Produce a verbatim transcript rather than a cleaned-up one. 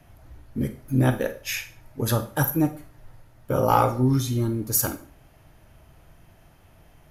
Mikhnevich was of ethnic Belarusian descent.